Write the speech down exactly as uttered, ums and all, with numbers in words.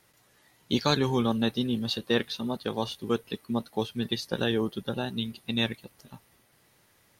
Igal juhul on need inimesed erksamad ja vastuvõtlikumad kosmilistele jõududele ning energiatele.